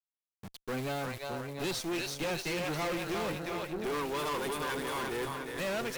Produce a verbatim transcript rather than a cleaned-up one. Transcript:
Bring on, Bring on this week's guest, Andrew. How are you doing? Doing well. Thanks for having me on, dude. Man, I'm excited.